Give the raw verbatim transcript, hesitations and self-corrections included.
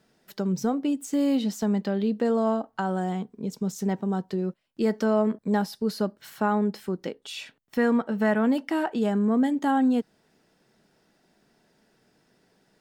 v tom zombíci, že se mi to líbilo, ale nic moc si nepamatuju. Je to na způsob found footage. Film Veronika je momentálně